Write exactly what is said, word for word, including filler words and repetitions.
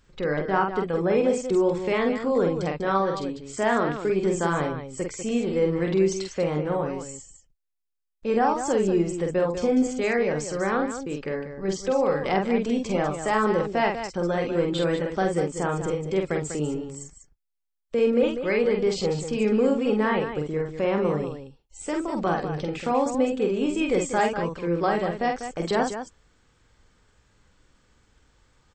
adopted the latest dual-fan cooling technology. Sound-free design succeeded in reduced fan noise. It also used the built-in stereo surround speaker, restored every detail sound effect to let you enjoy the pleasant sounds in different scenes. They make great additions to your movie night with your family. Simple button controls make it easy to cycle through light effects, adjust